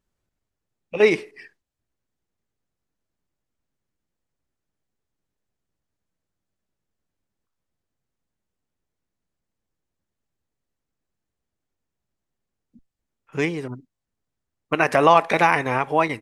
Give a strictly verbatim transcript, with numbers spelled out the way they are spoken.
เฮ้ยเฮ้ยมันมันอาจจะรอดก็ได้นะเพราะว่าอย่าง